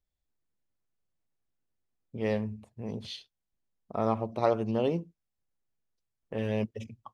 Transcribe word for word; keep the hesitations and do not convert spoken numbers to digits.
جامد ماشي. انا احط حاجة في دماغي. آه، ماشي.